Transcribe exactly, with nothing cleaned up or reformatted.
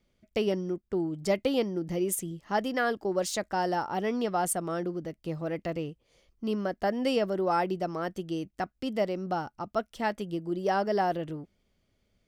ಬಟ್ಟೆಯನ್ನುಟ್ಟು ಜಟೆಯನ್ನು ಧರಿಸಿ ಹದಿನಾಲ್ಕು ವರ್ಷಕಾಲ ಅರಣ್ಯವಾಸ ಮಾಡುವುದಕ್ಕೆ ಹೊರಟರೆ ನಿಮ್ಮ ತಂದೆಯವರು ಆಡಿದ ಮಾತಿಗೆ ತಪ್ಪಿದರೆಂಬ ಅಪಖ್ಯಾತಿಗೆ ಗುರಿಯಾಗಲಾರರು